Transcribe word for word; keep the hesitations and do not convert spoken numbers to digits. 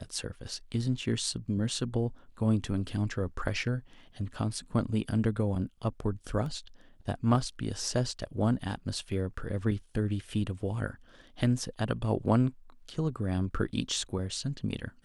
that surface? Isn't your submersible going to encounter a pressure and consequently undergo an upward thrust that must be assessed at one atmosphere per every thirty feet of water, hence at about one kilogram per each square centimeter?